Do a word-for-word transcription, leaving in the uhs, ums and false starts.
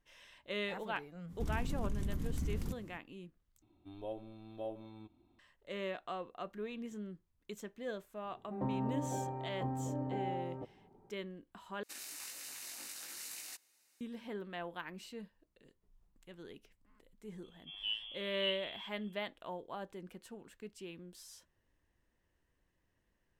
Øh, Ora- Orangeordenen, den blev stiftet engang i... Mom, mom. Øh, og, og blev egentlig sådan etableret for at mindes, at øh, den hold... Wilhelm af Orange, øh, jeg ved ikke, det hed han. Øh, han vandt over den katolske James